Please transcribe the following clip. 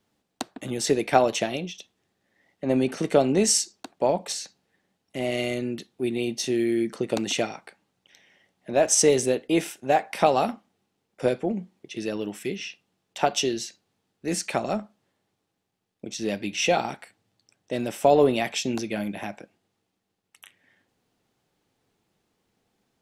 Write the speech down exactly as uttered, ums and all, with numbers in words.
and you'll see the color changed. And then we click on this box and we need to click on the shark. And that says that if that color, purple, which is our little fish, touches this color, which is our big shark, then the following actions are going to happen.